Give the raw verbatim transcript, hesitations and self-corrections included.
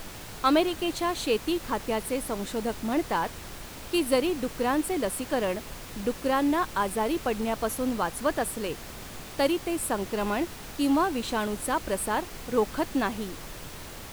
अमेरिकेच्या शेती खात्याचे संशोधक म्हणतात की जरी डुकरांचे लसीकरण डुकरांना आजारी पडण्यापासून वाचवत असले, तरी ते संक्रमण किंवा विषाणूचा प्रसार रोखत नाही.